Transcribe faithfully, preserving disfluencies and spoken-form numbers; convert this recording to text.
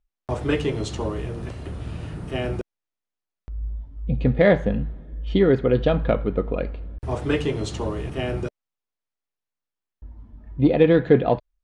of making a story. And, and in comparison, here is what a jump cut would look like. Of making a story. And the editor could